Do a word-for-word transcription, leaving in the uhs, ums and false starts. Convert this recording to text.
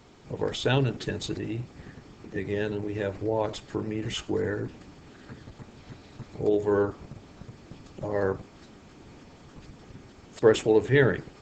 of our sound intensity again, and we have watts per meter squared over our threshold of hearing.